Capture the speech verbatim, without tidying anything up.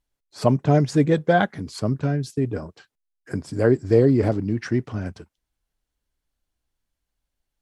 Sometimes they get back and sometimes they don't. And there, there you have a new tree planted.